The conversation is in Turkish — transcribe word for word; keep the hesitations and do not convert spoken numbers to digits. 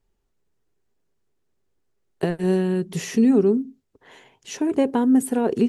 Ee, düşünüyorum. Şöyle ben mesela ilk